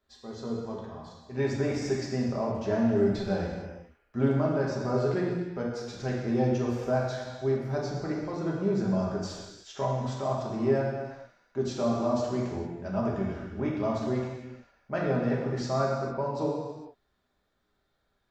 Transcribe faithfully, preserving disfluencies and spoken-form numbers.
Espresso podcast. It is the sixteenth of January today. Blue Monday supposedly, but to take the edge off that, we've had some pretty positive news in markets. Strong start to the year, good start last week, or another good week last week, mainly on the equity side, but bonds all